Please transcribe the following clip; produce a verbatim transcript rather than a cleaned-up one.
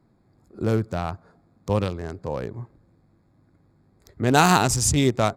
löytää todellinen toivo. Me nähdään se siitä